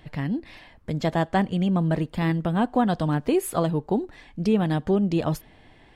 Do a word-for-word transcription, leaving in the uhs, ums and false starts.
Kan, pencatatan ini memberikan pengakuan otomatis oleh hukum dimanapun di Australia.